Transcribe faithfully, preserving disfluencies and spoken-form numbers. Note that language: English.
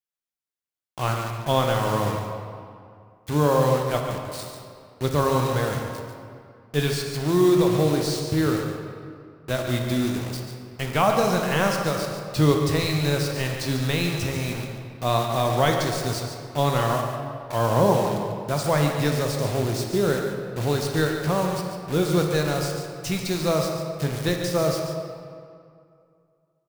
on, on our own, through our own efforts, with our own merit. It is through the Holy Spirit that we do this. And God doesn't ask us to obtain this and to maintain uh, uh, righteousness on our, our own. That's why he gives us the Holy Spirit. The Holy Spirit comes, lives within us, teaches us, convicts us,